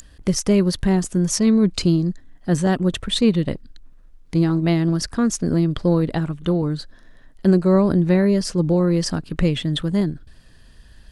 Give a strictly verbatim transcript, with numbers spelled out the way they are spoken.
This day was passed in the same routine as that which preceded it. The young man was constantly employed out of doors, and the girl in various laborious occupations within.